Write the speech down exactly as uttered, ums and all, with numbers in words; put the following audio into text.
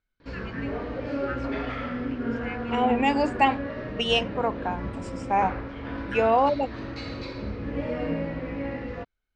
Realmente más o menos favorito, o sea, que A mí sea me gustan bien crocantes, o sea, yo